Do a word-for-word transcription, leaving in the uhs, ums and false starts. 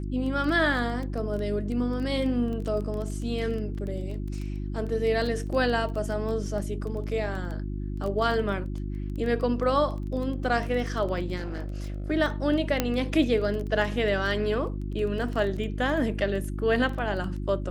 Y mi mamá, como de último momento, como siempre, antes de ir a la escuela, pasamos así como que a, a Walmart. Y me compró un traje de hawaiana. Fui la única niña que llegó en traje de baño y una faldita de que a la escuela para la foto.